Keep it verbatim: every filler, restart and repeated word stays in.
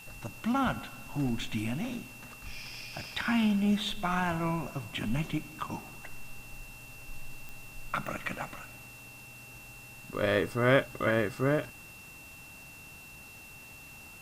The blood holds D N A, a tiny spiral of genetic code. Abracadabra. Wait for it, wait for it.